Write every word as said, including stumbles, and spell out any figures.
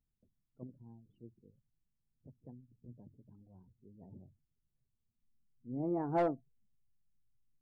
công khai sửa chữa, chắc chắn chúng ta sẽ thăng hoa dễ dàng hơn, nhẹ nhàng hơn.